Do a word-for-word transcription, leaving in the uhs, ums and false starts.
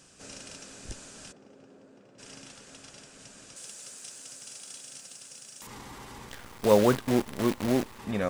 Well, we'll, we'll, we'll, we'll you know,